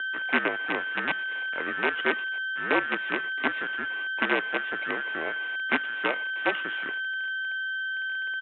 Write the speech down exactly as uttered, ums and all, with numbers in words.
Comment infini avec notre chef, notre vaisselle et surtout comment prendre son client courant et tout ça sans chaussures.